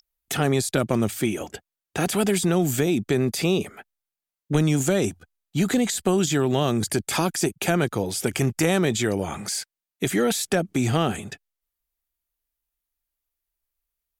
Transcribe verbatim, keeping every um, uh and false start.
time you step on the field. That's why there's no vape in team. When you vape, you can expose your lungs to toxic chemicals that can damage your lungs. If you're a step behind,